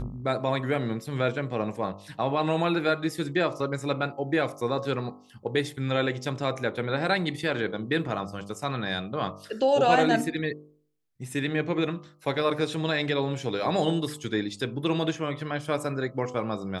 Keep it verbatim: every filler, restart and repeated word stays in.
Ben, bana güvenmiyor musun? Vereceğim paranı falan. Ama bana normalde verdiği söz bir hafta. Mesela ben o bir haftada atıyorum o beş bin lirayla gideceğim, tatil yapacağım ya da herhangi bir şey harcayacağım. Benim param sonuçta, sana ne yani, değil mi? O Doğru, parayla aynen. istediğimi istediğimi yapabilirim. Fakat arkadaşım buna engel olmuş oluyor. Ama onun da suçu değil. İşte bu duruma düşmemek için ben şahsen direkt borç vermezdim ya.